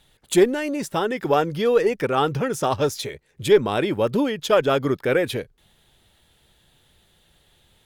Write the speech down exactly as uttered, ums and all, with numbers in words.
ચેન્નાઈની સ્થાનિક વાનગીઓ એક રાંધણ સાહસ છે, જે મારી વધુ ઇચ્છા જાગૃત કરે છે.